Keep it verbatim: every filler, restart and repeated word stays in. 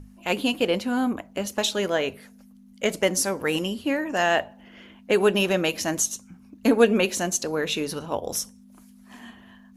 I can't get into them, especially like it's been so rainy here that it wouldn't even make sense. It wouldn't make sense to wear shoes with holes.